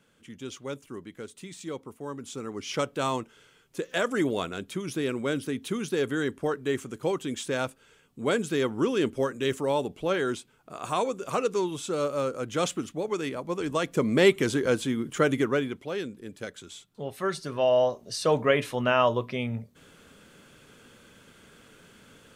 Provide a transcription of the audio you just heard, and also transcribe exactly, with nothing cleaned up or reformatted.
you just went through, because T C O Performance Center was shut down to everyone on Tuesday and Wednesday. Tuesday, a very important day for the coaching staff. Wednesday, a really important day for all the players. Uh, how how did those uh, adjustments, what were they what were they like to make as as you tried to get ready to play in, in Texas? Well, first of all, so grateful now looking